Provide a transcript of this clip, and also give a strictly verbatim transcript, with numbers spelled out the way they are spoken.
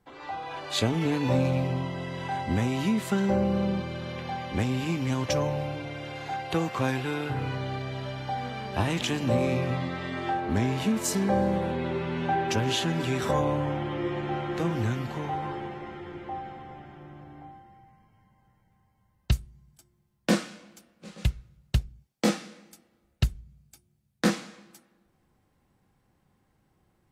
想念你每一分每一秒钟都快乐，爱着你每一次转身以后都难过。